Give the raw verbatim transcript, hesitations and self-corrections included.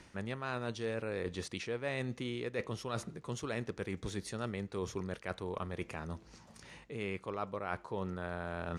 Media manager, gestisce eventi ed è consulente per il posizionamento sul mercato americano e collabora con